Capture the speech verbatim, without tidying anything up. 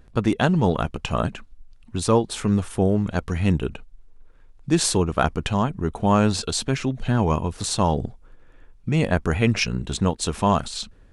but the animal appetite results from the form apprehended. This sort of appetite requires a special power of the soul. Mere apprehension does not suffice.